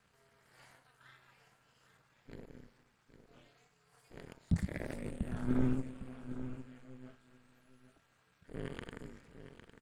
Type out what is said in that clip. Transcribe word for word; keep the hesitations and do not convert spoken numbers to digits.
Okay. Um,